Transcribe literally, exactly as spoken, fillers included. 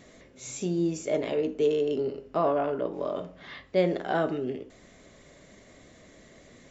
seas and everything all around the world then um